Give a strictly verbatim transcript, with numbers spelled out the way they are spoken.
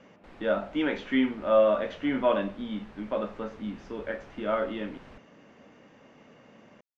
Yeah, Team Extreme, uh, Extreme without an E, without the first E, so X T R E M E.